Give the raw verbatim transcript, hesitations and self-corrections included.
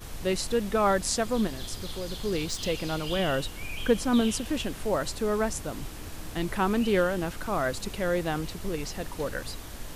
They stood guard several minutes before the police, taken unawares, could summon sufficient force to arrest them and commandeer enough cars to carry them to police headquarters.